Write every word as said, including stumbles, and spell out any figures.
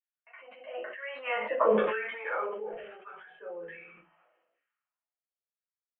It take three years to complete the overall facility.